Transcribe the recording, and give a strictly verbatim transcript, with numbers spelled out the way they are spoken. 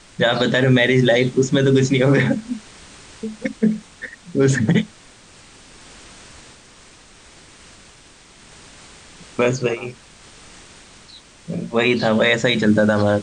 जो आप बता रहे हो मैरिज लाइफ, उसमें तो कुछ नहीं होगा। उसमें बस वही, वही था, वही ऐसा ही चलता था हमारा।